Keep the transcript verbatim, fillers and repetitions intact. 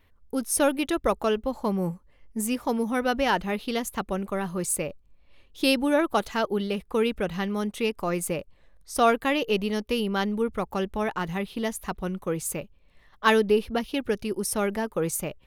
উৎসৰ্গিত প্ৰকল্পসমূহ যিসমূহৰ বাবে আধাৰশিলা স্থাপন কৰা হৈছে সেইবোৰৰ কথা উল্লেখ কৰি প্ৰধানমন্ত্ৰীয়ে কয় যে চৰকাৰে এদিনতে ইমানবোৰ প্ৰকল্পৰ আধাৰশিলা স্থাপন কৰিছে আৰু দেশবাসীৰ প্ৰতি উৎসৰ্গা কৰিছে।